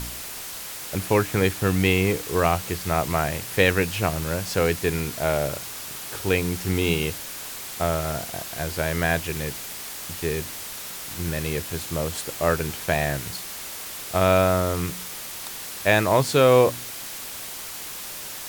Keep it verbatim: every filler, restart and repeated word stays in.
Unfortunately for me, rock is not my favorite genre, so it didn't uh, cling to me uh, as I imagine it did many of his most ardent fans. Um, and also,